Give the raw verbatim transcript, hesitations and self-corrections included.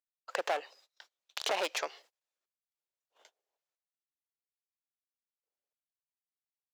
¿Qué tal? ¿Qué has hecho?